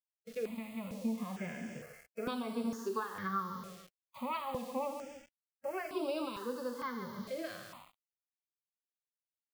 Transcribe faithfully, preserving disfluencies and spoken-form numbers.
就那种经常这样子，就慢慢就习惯了。然后从来我从从来就没有买过这个菜膜，真的。